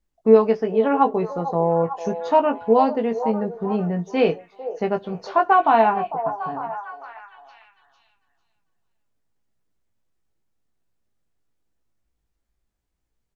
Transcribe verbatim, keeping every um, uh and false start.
구역에서 일을 하고 있어서 주차를 도와드릴 수 있는 분이 있는지 제가 좀 찾아봐야 할 것 같아요.